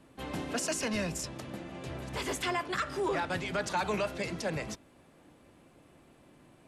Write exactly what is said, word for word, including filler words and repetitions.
Was ist das denn jetzt? Das Teil hat einen Akku. Ja, aber die Übertragung läuft per Internet.